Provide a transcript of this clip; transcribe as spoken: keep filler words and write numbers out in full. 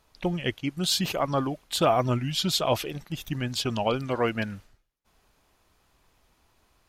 ergeben sich analog zur Analysis auf endlichdimensionalen Räumen.